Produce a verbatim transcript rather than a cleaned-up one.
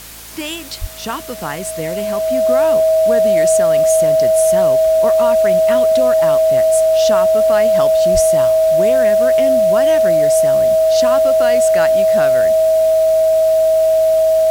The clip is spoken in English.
Sage, Shopify's there to help you grow. Whether you're selling scented soap or offering outdoor outfits, Shopify helps you sell. Wherever and whatever you're selling, Shopify's got you covered.